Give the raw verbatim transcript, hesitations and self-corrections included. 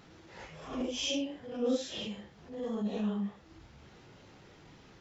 включи русские мелодрамы